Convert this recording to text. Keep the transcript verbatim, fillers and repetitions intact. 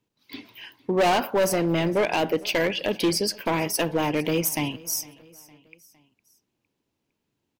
Ruff was a member of the Church of Jesus Christ of Latter-day Saints.